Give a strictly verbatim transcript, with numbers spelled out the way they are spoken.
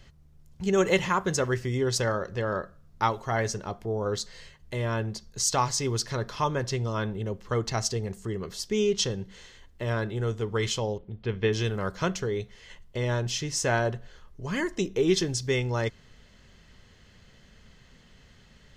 you know, it, it happens every few years. There are, there are outcries and uproars, and Stassi was kind of commenting on, you know, protesting and freedom of speech and, and, you know, the racial division in our country. And she said, why aren't the Asians being like,